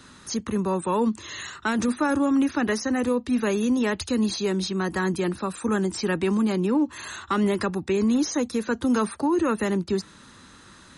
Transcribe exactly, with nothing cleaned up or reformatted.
Tsiprimbao andro faharoa amin'ny fandraisanareo mpivahiny atrika ny J M J Madandy any fahafolo any Antsirabe moa ny anio amin'ny ankapobeny saika efa tonga avokoa ireo avy any amin'ny